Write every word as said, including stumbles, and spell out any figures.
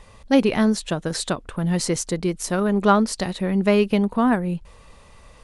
Lady Anstruther stopped when her sister did so, and glanced at her in vague inquiry.